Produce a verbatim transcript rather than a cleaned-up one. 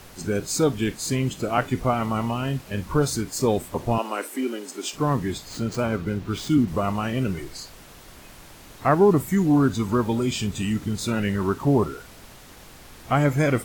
That subject seems to occupy my mind and press itself upon my feelings the strongest since I have been pursued by my enemies. I wrote a few words of revelation to you concerning a recorder. I have had a